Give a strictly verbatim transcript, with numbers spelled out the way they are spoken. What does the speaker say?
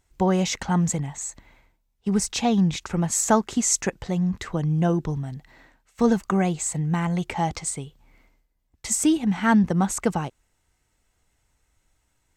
boyish clumsiness. He was changed from a sulky stripling to a nobleman, full of grace and manly courtesy. To see him hand the Muscovite